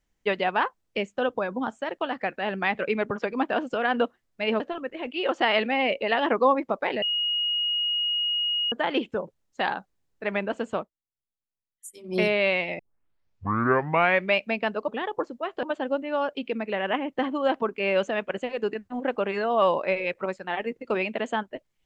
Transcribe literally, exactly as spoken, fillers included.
Yo ya va, esto lo podemos hacer con las cartas del maestro. Y el profesor que me estaba asesorando me dijo, esto lo metes aquí. O sea, él me, él agarró como mis papeles. Está listo. O sea, tremendo asesor. Sí, mi. Eh, Mira, mae, me, me encantó, co- claro, por supuesto, conversar contigo y que me aclararas estas dudas porque, o sea, me parece que tú tienes un recorrido eh, profesional artístico bien interesante